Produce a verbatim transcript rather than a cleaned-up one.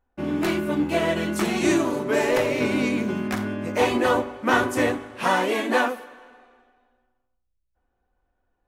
Me from getting to you, babe. There ain't no mountain high enough.